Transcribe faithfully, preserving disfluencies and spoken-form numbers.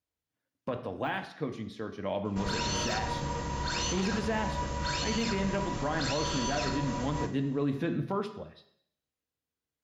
But the last coaching search at Auburn was a disaster. It was a disaster. I think they ended up with Brian Harsin, a guy they didn't want, that didn't really fit in the first place.